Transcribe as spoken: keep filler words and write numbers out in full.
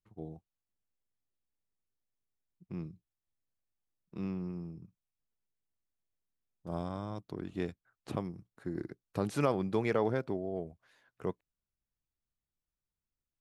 고 음. 음. 아, 또 이게 참 그 단순한 운동이라고 해도 그렇